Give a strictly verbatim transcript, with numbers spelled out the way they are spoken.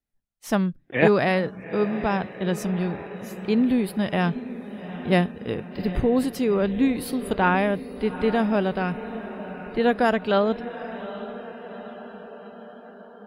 som ja. jo er åbenbart, eller som jo indlysende er ja, det, det positive og lyset for dig, og det det, der holder dig, det der gør dig glad.